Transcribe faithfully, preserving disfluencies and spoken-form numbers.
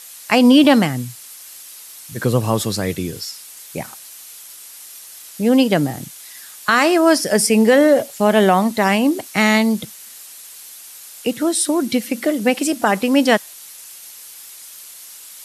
I need a man. Because of how society is. Yeah. You need a man. I was a single for a long time and it was so difficult. मैं किसी party में जाती